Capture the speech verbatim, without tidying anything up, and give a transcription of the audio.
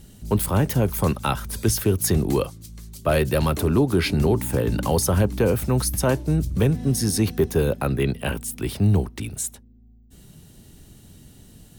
und Freitag von acht bis vierzehn Uhr. Bei dermatologischen Notfällen außerhalb der Öffnungszeiten wenden Sie sich bitte an den ärztlichen Notdienst.